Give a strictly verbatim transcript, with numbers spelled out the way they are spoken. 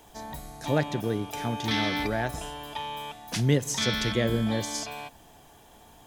collectively counting our breath, myths of togetherness,